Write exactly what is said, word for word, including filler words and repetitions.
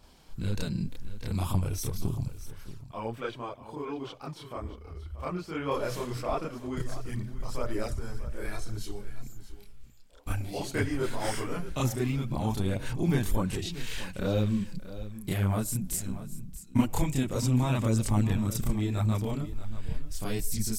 Ne, dann, dann machen wir das doch so. Aber um vielleicht mal chronologisch anzufangen, wann bist du denn überhaupt erstmal gestartet und wo ging's hin? Was war die erste, deine erste Mission? Aus Berlin mit dem Auto, ne? Aus Berlin mit dem Auto, ja. Umweltfreundlich. Ähm, ja, man, sind, man kommt ja, also normalerweise fahren wir immer zur Familie nach Narbonne. Das war jetzt dieses